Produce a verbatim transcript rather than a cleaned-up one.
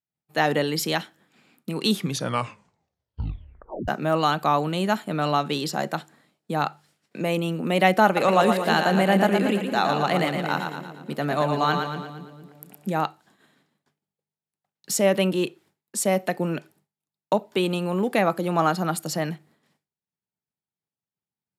täydellisiä niin kuin ihmisenä. Me ollaan kauniita ja me ollaan viisaita ja me ei, niin, meidän ei tarvitse olla yhtään tai meidän ei tarvitse yrittää olla enempää, mitä me ollaan. Ja se jotenkin, se, että kun oppii niin kuin lukee vaikka Jumalan sanasta sen